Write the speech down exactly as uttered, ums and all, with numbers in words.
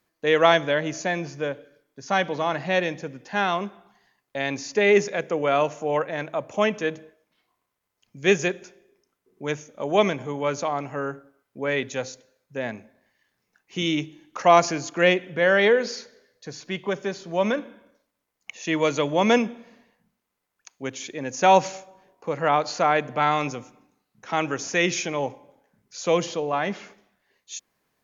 They arrive there. He sends the disciples on ahead into the town and stays at the well for an appointed visit with a woman who was on her way just then. He crosses great barriers to speak with this woman. She was a woman, which in itself put her outside the bounds of conversational social life.